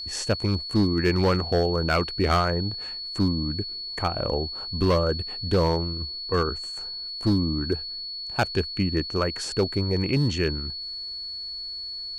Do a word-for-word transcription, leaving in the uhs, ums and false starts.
stuffing food in one hole and out behind. Food, Kyle, blood, dung, earth, food. Have to feed it like stoking an engine.